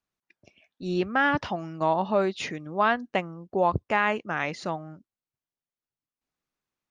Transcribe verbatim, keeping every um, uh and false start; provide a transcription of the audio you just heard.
姨媽同我去荃灣定國街買餸